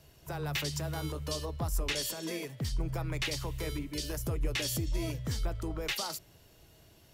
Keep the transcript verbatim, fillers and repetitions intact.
Hasta la fecha dando todo pa' sobresalir. Nunca me quejo que vivir de esto yo decidí. La tuve fácil.